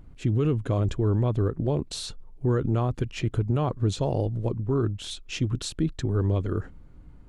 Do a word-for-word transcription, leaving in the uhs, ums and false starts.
She would have gone to her mother at once, were it not that she could not resolve what words she would speak to her mother.